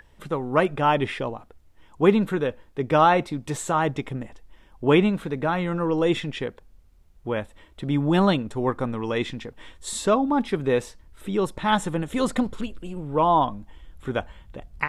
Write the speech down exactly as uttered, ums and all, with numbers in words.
for the right guy to show up, waiting for the, the guy to decide to commit, waiting for the guy you're in a relationship with to be willing to work on the relationship. So much of this feels passive, and it feels completely wrong for the, the